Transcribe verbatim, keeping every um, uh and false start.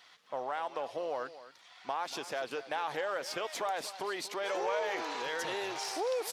around the horn. Mashas has it. Now Harris, he'll try his three straight away. There it is. Woo.